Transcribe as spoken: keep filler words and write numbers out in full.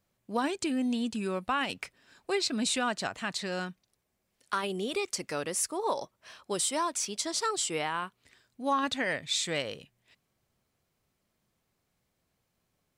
Why do you need your bike? 为什么需要脚踏车？ I need it to go to school. 我需要骑车上学啊。Water, 水。